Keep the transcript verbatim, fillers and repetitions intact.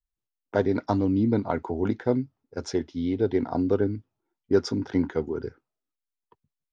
Bei den anonymen Alkoholikern erzählt jeder den anderen, wie er zum Trinker wurde.